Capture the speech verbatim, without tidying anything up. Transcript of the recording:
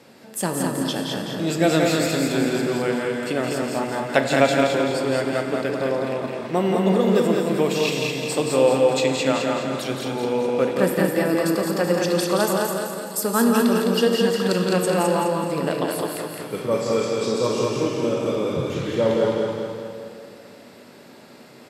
Całe budżety. Nie zgadzam się z tym, że były finansowane tak dziwacznie jak nanotechnologia. Mam, mam ogromne wątpliwości co do cięcia budżetu. Prezydent Białegostoku Tadeusz Truskolask w słowaniu, że to budżet, nad którym pracowało wiele osób. Te prace są zawsze trudne, ale przebiegały